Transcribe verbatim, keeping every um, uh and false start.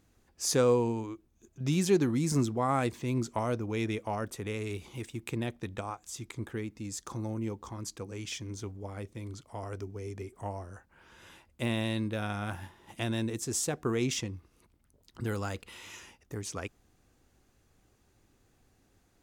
So these are the reasons why things are the way they are today. If you connect the dots, you can create these colonial constellations of why things are the way they are. And uh, and then it's a separation. They're like, there's like